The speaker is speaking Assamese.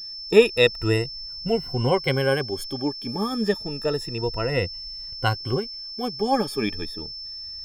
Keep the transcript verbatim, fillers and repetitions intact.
এই এপটোৱে মোৰ ফোনৰ কেমেৰাৰে বস্তুবোৰ কিমান যে সোনকালে চিনিব পাৰে তাক লৈ মই বৰ আচৰিত হৈছোঁ।